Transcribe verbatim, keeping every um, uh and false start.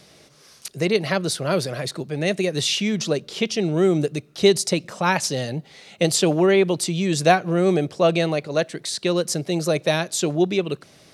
They didn't have this when I was in high school, but they have to get this huge like kitchen room that the kids take class in. And so we're able to use that room and plug in like electric skillets and things like that. So we'll be able to